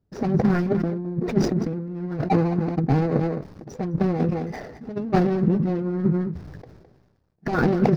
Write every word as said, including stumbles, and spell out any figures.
Sometimes just dreaming about something, I guess. Maybe you've gotten into